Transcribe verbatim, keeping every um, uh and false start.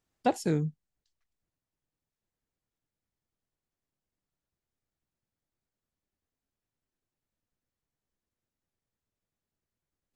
darse.